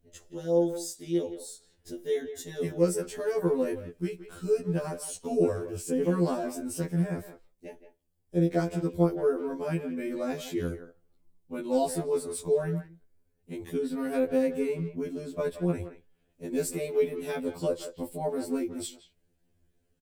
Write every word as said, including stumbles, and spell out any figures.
twelve steals to their two. It wasn't turnover related. We could not score to save our lives in the second half. Yeah. And it got to the point where it reminded me last year when Lawson wasn't scoring and Kuzner had a bad game, we'd lose by twenty. In this game, we didn't have the clutch performance late in the